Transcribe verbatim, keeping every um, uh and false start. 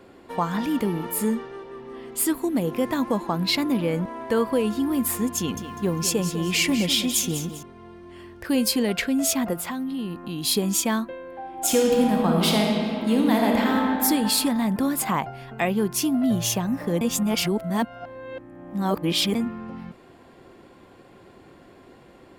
华丽的舞姿，似乎每个到过黄山的人都会因为此景涌现一瞬的诗情，褪去了春夏的苍郁与喧嚣，秋天的黄山迎来了它最绚烂多彩而又静谧祥和的新的时物。我是